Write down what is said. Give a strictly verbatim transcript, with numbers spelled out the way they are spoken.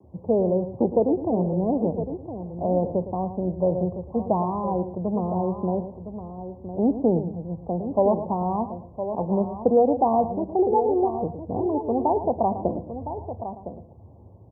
Porque ele eu super entendo, né, gente? É, a questão assim da gente cuidar e tudo mais, mas, enfim, a gente tem que colocar algumas prioridades naquele momento, né? Isso não vai ser para sempre.